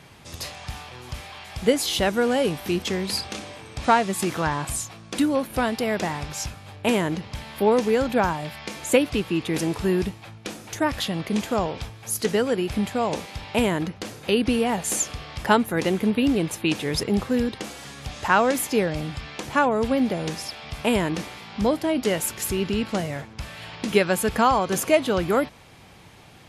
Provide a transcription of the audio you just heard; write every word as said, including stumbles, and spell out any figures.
This Chevrolet features privacy glass, dual front airbags, and four-wheel drive. Safety features include traction control, stability control, and A B S. Comfort and convenience features include power steering, power windows, and multi-disc C D player. Give us a call to schedule your